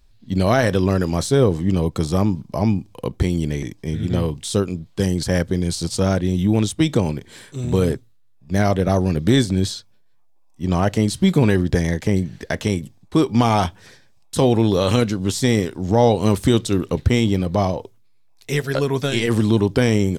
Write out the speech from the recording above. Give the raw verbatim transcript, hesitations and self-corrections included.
you know, I had to learn it myself, you know, because I'm I'm opinionated, and mm-hmm. you know, certain things happen in society, and you want to speak on it. Mm-hmm. But now that I run a business, you know, I can't speak on everything. I can't I can't put my total one hundred percent raw, unfiltered opinion about every little thing. Uh, every little thing